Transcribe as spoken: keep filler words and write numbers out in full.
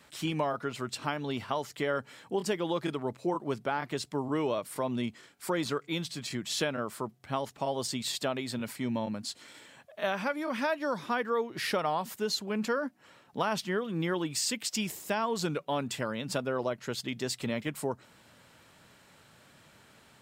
Key markers for timely health care. We'll take a look at the report with Bacchus Barua from the Fraser Institute Center for Health Policy Studies in a few moments. Uh, have you had your hydro shut off this winter? Last year, nearly sixty thousand Ontarians had their electricity disconnected for